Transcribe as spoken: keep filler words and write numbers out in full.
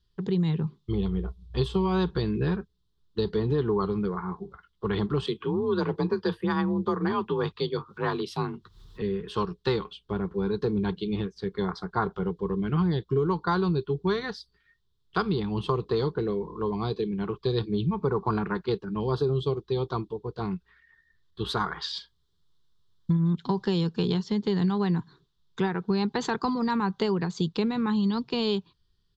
primero. Mira, mira, eso va a depender, depende del lugar donde vas a jugar. Por ejemplo, si tú de repente te fijas en un torneo, tú ves que ellos realizan eh, sorteos para poder determinar quién es el que va a sacar, pero por lo menos en el club local donde tú juegues, también un sorteo que lo, lo van a determinar ustedes mismos, pero con la raqueta. No va a ser un sorteo tampoco tan, tú sabes. Mm, ok, ok, ya se entiende. No, bueno, claro, voy a empezar como una amateur, así que me imagino que